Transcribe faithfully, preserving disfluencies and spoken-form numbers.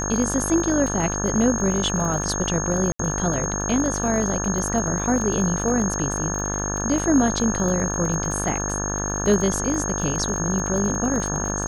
It is a singular fact that no British moths which are brilliantly colored, and as far as I can discover hardly any foreign species, differ much in color according to sex, though this is the case with many brilliant butterflies.